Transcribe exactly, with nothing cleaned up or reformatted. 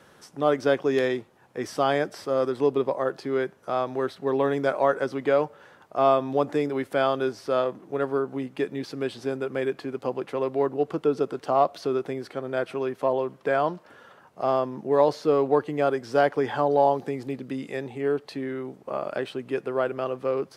It's not exactly a, a science. Uh, there's a little bit of an art to it. Um, we're, we're learning that art as we go. Um, one thing that we found is uh, whenever we get new submissions in that made it to the public Trello board, we'll put those at the top so that things kind of naturally follow down. Um, we're also working out exactly how long things need to be in here to uh, actually get the right amount of votes.